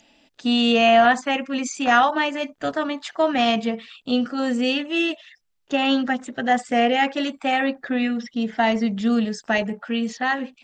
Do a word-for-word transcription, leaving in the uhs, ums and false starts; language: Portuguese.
que é uma série policial, mas é totalmente de comédia. Inclusive, quem participa da série é aquele Terry Crews, que faz o Julius, pai do Chris, sabe?